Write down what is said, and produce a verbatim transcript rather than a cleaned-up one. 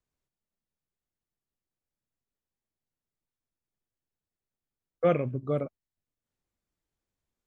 جرب بتجرب.